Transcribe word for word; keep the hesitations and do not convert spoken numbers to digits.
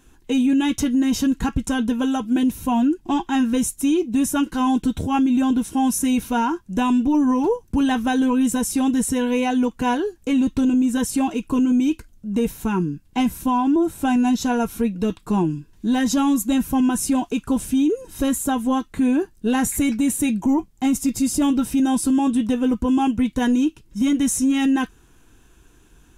et United Nations Capital Development Fund ont investi deux cent quarante-trois millions de francs C F A dans Mburo pour la valorisation des céréales locales et l'autonomisation économique des femmes, informe financial afrique point com. L'agence d'information Ecofin fait savoir que la C D C Group, institution de financement du développement britannique, vient de signer un accord